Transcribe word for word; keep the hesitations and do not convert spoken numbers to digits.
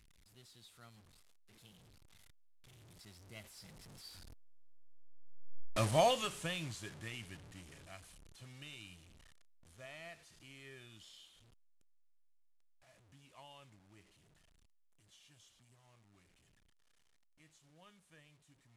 This is from the king. It's his death sentence. Of all the things that David did, I, to me, that is beyond wicked. It's just beyond wicked. It's one thing to